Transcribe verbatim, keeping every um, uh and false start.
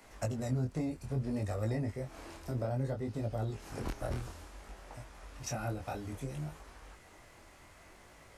අද දැන් උත්තේ ඉපදුනේ ගවලෙනක බලන්න අපේ තියෙන පල්ලි පල්ලි විශාල පල්ලි තියෙනවා